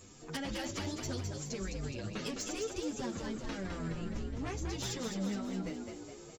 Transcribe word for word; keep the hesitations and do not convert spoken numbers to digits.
An adjustable tilt steering wheel. If safety is a high priority, rest assured knowing that